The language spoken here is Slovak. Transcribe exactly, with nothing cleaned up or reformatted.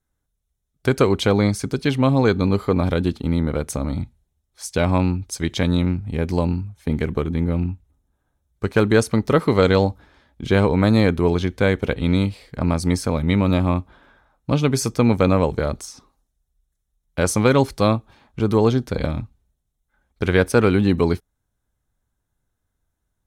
Tieto účely si totiž mohol jednoducho nahradiť inými vecami. Vzťahom, cvičením, jedlom, fingerboardingom. Pokiaľ by aspoň trochu veril, že jeho umenie je dôležité aj pre iných a má zmysel aj mimo neho, možno by sa tomu venoval viac. A ja som veril v to, že dôležité je. Pre viacero ľudí boli